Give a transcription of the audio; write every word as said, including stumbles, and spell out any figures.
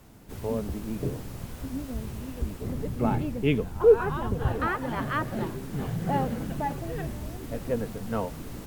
Before the eagle. Fly. Eagle. Atla. Atla. Atla. Uh, That's Genesis. No.